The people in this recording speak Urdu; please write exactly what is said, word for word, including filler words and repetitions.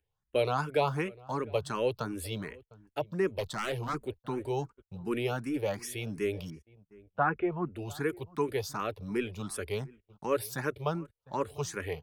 پناہ گاہیں اور بچاؤ تنظیمیں اپنے بچائے ہوئے کتوں کو بنیادی ویکسین دیں گی تاکہ وہ دوسرے کتوں کے ساتھ مل جل سکیں اور صحت مند اور خوش رہیں۔